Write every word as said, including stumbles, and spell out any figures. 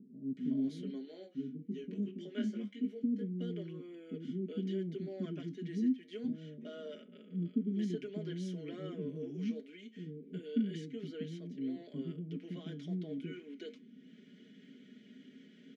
En ce moment, il y a eu beaucoup de promesses alors qu'ils ne vont peut-être pas dans le, euh, directement impacter les étudiants, euh, mais ces demandes, elles sont là euh, aujourd'hui. Euh, est-ce que vous avez le sentiment euh, de pouvoir être entendu ou d'être